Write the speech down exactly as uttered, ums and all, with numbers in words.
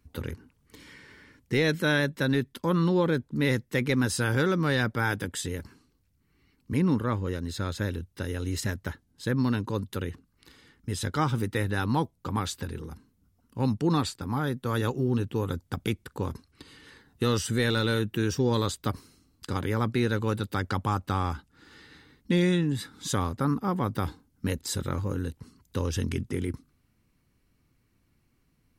Tietää, että nyt on nuoret miehet tekemässä hölmöjä päätöksiä. Minun rahojani saa säilyttää ja lisätä semmoinen konttori, missä kahvi tehdään mokkamasterilla. On punasta maitoa ja uunituoretta pitkoa. Jos vielä löytyy suolasta, karjalapiirakoita tai pataa, niin saatan avata metsärahoille toisenkin tili.